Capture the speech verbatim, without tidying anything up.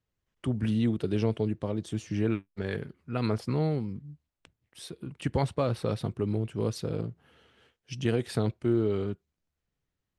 t'oublies ou t'as déjà entendu parler de ce sujet, mais là maintenant, ça- tu penses pas à ça simplement, tu vois, ça, je dirais que c'est un peu, euh,